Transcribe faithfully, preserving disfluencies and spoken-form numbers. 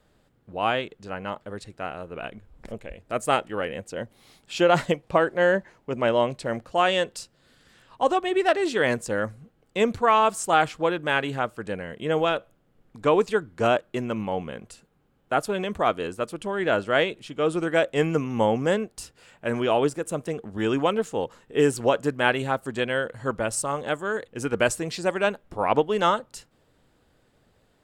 Why did I not ever take that out of the bag? Okay, that's not your right answer. Should I partner with my long-term client? Although maybe that is your answer. Improv slash what did Maddie have for dinner? You know what? Go with your gut in the moment. That's what an improv is. That's what Tori does, right? She goes with her gut in the moment, and we always get something really wonderful. Is What Did Maddie Have for Dinner her best song ever? Is it the best thing she's ever done? Probably not.